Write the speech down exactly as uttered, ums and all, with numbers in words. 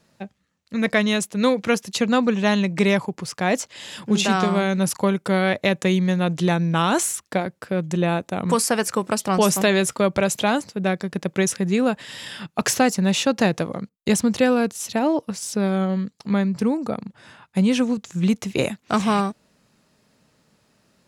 Наконец-то. Ну, просто Чернобыль реально грех упускать, учитывая, да. насколько это именно для нас, как для там... Постсоветского пространства. Постсоветского пространства, да, как это происходило. А, кстати, насчет этого. Я смотрела этот сериал с э, моим другом. Они живут в Литве. Ага.